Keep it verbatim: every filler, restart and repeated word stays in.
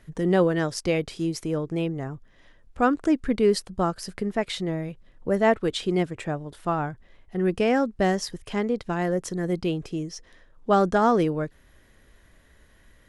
though no one else dared to use the old name now, promptly produced the box of confectionery, without which he never travelled far, and regaled Bess with candied violets and other dainties, while Dolly worked